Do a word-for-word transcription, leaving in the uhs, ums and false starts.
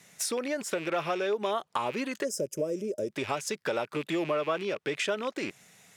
સ્મૃતિસોનિયન સંગ્રહાલયોમાં આવી રીતે સચવાયેલી ઐતિહાસિક કલાકૃતિઓ મળવાની અપેક્ષા નહોતી.